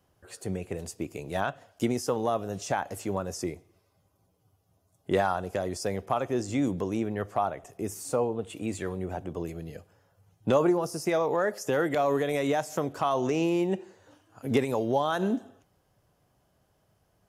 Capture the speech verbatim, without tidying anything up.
to make it in speaking, yeah? Give me some love in the chat if you want to see. Yeah, Anika, you're saying your product is you. Believe in your product. It's so much easier when you have to believe in you. Nobody wants to see how it works? There we go. We're getting a yes from Colleen. Getting a one.